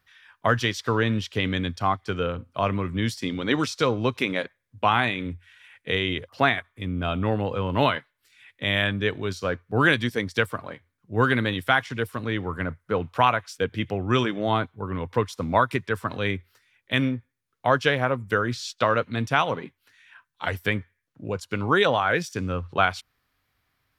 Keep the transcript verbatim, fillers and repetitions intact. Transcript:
R J Scaringe came in and talked to the Automotive News team when they were still looking at buying a plant in uh, Normal, Illinois. And it was like, we're going to do things differently. We're going to manufacture differently. We're going to build products that people really want. We're going to approach the market differently. And R J had a very startup mentality. I think what's been realized in the last